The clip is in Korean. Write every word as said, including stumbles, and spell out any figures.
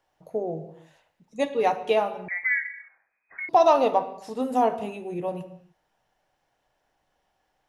고 그게 또 얕게 하는 손바닥에 막 굳은 살 배기고 이러니